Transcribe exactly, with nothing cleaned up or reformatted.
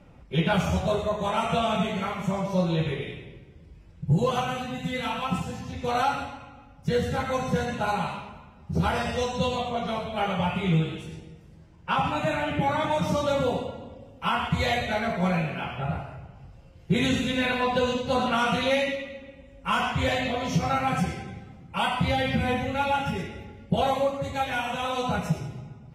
এটা সতর্ক করাতে হবে গ্রাম সংসদ লেভেলে। ভুয়া রাজনীতির আবার সৃষ্টি করার চেষ্টা করছেন তারা। সাড়ে চোদ্দ লক্ষ জব কার্ড বাতিল হয়েছে। আপনাদের আমি পরামর্শ দেব, আরটিআই কেন করেন না আপনারা? তিরিশ দিনের মধ্যে উত্তর না দিলে আরটিআই কমিশনার আছে, আরটিআই ট্রাইব্যুনাল আছে, পরবর্তীকালে আদালত আছে।